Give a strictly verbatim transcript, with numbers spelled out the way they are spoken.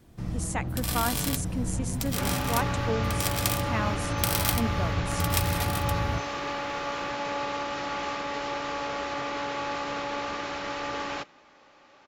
His sacrifices consisted of white bulls, cows, and goats.